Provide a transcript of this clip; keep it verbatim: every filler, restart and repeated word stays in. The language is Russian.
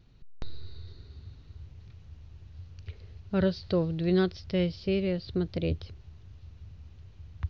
ростов двенадцатая серия смотреть